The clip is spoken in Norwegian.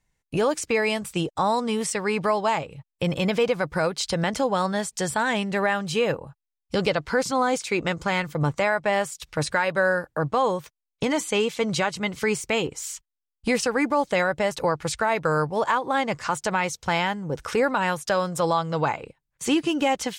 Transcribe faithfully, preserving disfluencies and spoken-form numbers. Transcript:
You'll experience the all-new Cerebral Way, an innovative approach to mental wellness designed around you. You'll get a personalized treatment plan from a therapist, prescriber, or both in a safe and judgment-free space. Your Cerebral therapist or prescriber will outline a customized plan with clear milestones along the way, so you can get to